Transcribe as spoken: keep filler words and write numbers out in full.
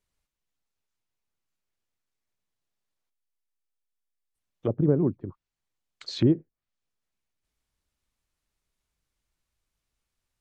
La prima e l'ultima. Sì,